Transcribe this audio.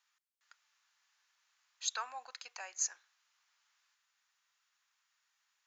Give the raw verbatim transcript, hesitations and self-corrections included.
что могут китайцы